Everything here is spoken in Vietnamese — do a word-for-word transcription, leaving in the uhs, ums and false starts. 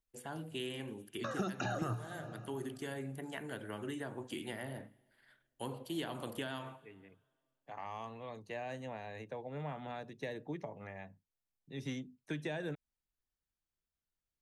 pháo game kiểu như là đăng viên á, mà tôi tôi chơi nhanh nhanh rồi rồi tôi đi ra một câu chuyện à. Ủa chứ giờ ông còn chơi không? Thì còn nó còn chơi, nhưng mà thì tôi cũng giống ông thôi, tôi chơi được cuối tuần nè. Như thì tôi chơi được